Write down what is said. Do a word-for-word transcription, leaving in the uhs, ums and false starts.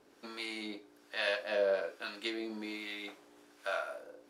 me uh, uh, and giving me uh,